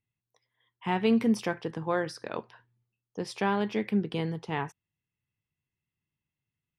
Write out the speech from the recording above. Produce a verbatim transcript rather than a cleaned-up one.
Having constructed the horoscope, the astrologer can begin the task.